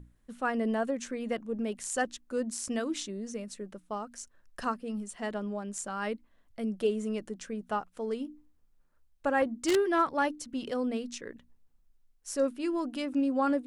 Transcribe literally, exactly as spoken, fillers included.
"To find another tree that would make such good snowshoes," answered the fox, cocking his head on one side and gazing at the tree thoughtfully. "But I do not like to be ill-natured. So if you will give me one of